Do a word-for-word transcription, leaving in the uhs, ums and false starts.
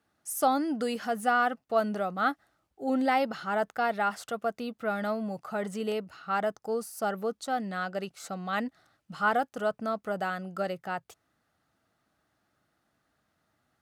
सन् दुई हजार पन्ध्रमा, उनलाई भारतका राष्ट्रपति प्रणव मुखर्जीले भारतको सर्वोच्च नागरिक सम्मान भारत रत्न प्रदान गरेका थिए।